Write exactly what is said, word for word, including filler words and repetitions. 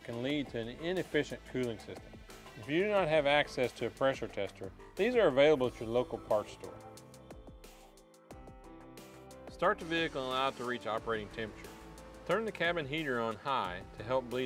can lead to an inefficient cooling system. If you do not have access to a pressure tester, these are available at your local parts store. Start the vehicle and allow it to reach operating temperature. Turn the cabin heater on high to help bleed